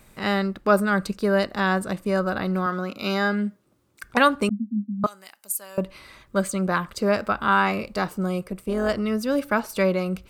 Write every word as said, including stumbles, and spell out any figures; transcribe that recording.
and wasn't articulate as I feel that I normally am. I don't think on the episode listening back to it, but I definitely could feel it, and it was really frustrating.